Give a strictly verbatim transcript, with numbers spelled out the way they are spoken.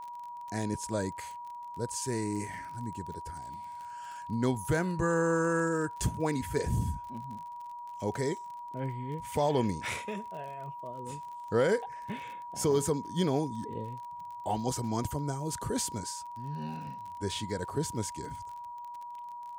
And it's like, let's say, let me give it a time. November twenty-fifth. Mm-hmm. Okay? Okay. Follow me. I am following. Right? So it's, um, you know, yeah. almost a month from now is Christmas. Mm. Does she get a Christmas gift?